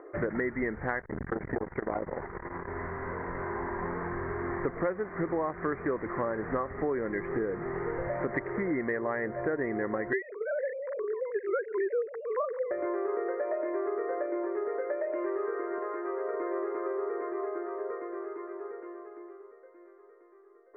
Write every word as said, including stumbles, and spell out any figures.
that may be impacting fur seal survival. The present Pribilof fur seal decline is not fully understood, but the key may lie in studying their migration.